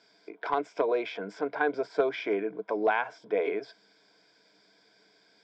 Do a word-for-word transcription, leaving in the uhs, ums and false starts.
constellations, sometimes associated with the last days.